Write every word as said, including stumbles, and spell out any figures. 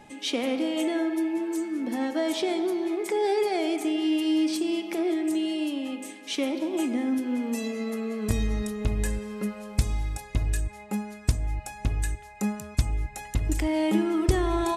शरणं भवशङ्करदेशिकमे शरणम् करुणा